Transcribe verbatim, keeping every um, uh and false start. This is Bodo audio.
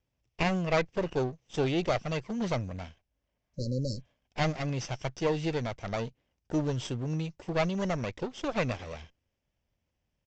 आं राइडफोरखौ जयै गाखोनायखौ मोजां मोना, मानोना आं आंनि साखाथियाव जिरायना थानाय गुबुन सुबुंनि खुगानि मोनामनायखौ सहायनो हाया।